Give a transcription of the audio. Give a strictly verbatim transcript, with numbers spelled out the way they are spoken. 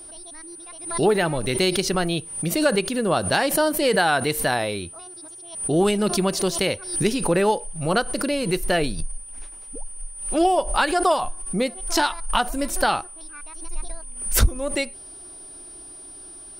おいらも出ていけ島に店ができるのは大賛成だですたい。応援の気持ちとしてぜひこれをもらってくれですたい。おお、ありがとう。めっちゃ集めてた。そので